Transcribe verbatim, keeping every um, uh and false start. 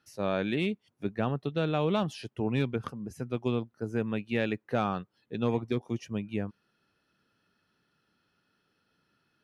ישראלי, וגם אתה יודע לעולם, שטורניר בסדר גודל כזה מגיע לכאן, נובק דיוקוביץ' מגיע.